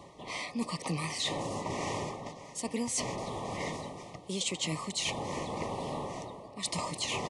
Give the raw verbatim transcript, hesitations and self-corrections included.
Ну как ты, малыш? Согрелся? Еще чай хочешь? А что хочешь?